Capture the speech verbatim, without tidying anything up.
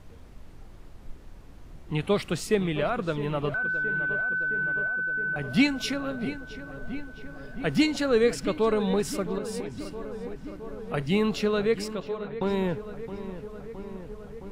Не то, что семь миллиардов, не надо. Один человек. Один человек, с которым мы согласимся. Один человек, с которым мы